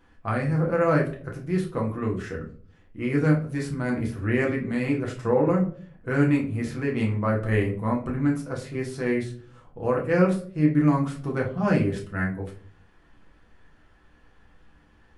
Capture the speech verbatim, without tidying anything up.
I have arrived at this conclusion. Either this man is really May the stroller, earning his living by paying compliments as he says, or else he belongs to the highest rank of